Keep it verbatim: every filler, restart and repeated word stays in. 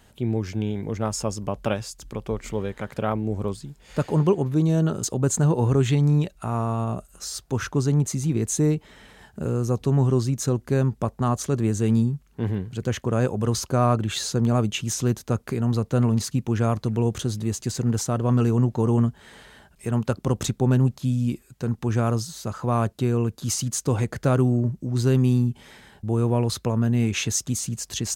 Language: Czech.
možný, možná sazba, trest pro toho člověka, která mu hrozí? Tak on byl obviněn z obecného ohrožení a z poškození cizí věci. Za to mu hrozí celkem patnáct let vězení, mm-hmm. že ta škoda je obrovská. Když se měla vyčíslit, tak jenom za ten loňský požár to bylo přes dvě stě sedmdesát dva milionů korun. Jenom tak pro připomenutí, ten požár zachvátil tisíc sto hektarů území, bojovalo s plameny šest tisíc tři